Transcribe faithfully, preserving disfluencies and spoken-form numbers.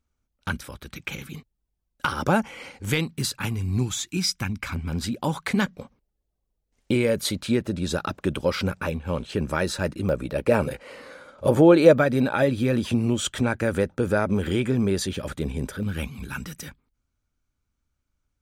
antwortete Kelvin. »Aber wenn es eine Nuss ist, dann kann man sie auch knacken.« Er zitierte diese abgedroschene Einhörnchenweisheit immer wieder gerne, obwohl er bei den alljährlichen Nussknacker-Wettbewerben regelmäßig auf den hinteren Rängen landete.